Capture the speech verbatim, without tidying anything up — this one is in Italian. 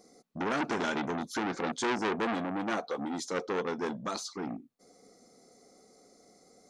Durante la Rivoluzione francese venne nominato amministratore del Bas-Rhin.